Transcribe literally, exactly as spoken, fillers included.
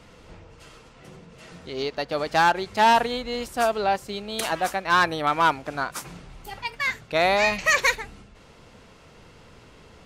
Kita coba cari-cari di sebelah sini. Ada kan? Ah nih, mamam kena. Oke.